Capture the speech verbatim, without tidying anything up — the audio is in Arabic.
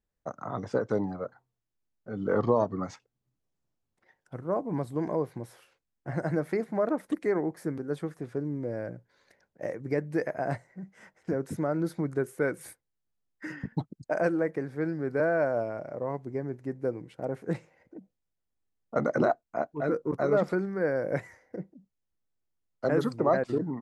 على فئة تانية بقى، ال- الرعب مثلا. الرعب مظلوم قوي في مصر. انا في في مره افتكر اقسم بالله شفت فيلم آه، آه، بجد. لو تسمع عنه اسمه الدساس. قال لك الفيلم ده رعب جامد جدا ومش عارف ايه. انا لا، انا وط- انا وطلع شفت فيلم آه، انا شفت هزلي معاك يعني. فيلم